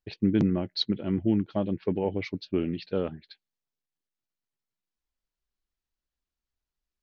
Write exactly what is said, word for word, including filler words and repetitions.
echten Binnenmarkts mit einem hohen Grad an Verbraucherschutz will, nicht erreicht.